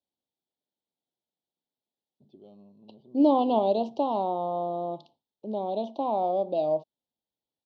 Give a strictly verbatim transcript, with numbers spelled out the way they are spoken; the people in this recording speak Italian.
Tipo, non, non mi sembra No, no, in realtà, no, in realtà, vabbè, ho